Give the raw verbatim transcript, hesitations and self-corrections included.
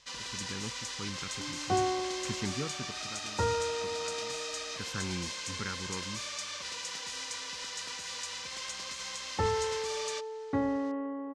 odpowiedzialności swoim pracownikom. Przedsiębiorcy to przeważnie czasami brawurowi.